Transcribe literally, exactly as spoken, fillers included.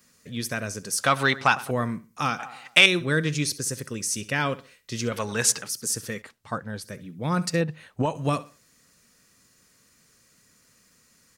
use that as a discovery platform. Uh, A, where did you specifically seek out? Did you have a list of specific partners that you wanted? What, what,